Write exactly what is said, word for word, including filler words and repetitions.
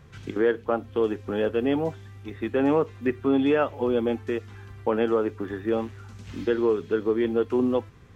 y ver cuánto disponibilidad tenemos, y si tenemos disponibilidad, obviamente ponerlo a disposición del, del gobierno de turno